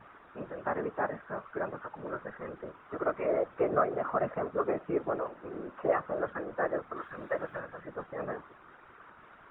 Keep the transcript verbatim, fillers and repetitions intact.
intentar evitar esos grandes acúmulos de gente. Yo creo que, que no hay mejor ejemplo que decir, bueno, qué hacen los sanitarios, por los sanitarios en esas situaciones.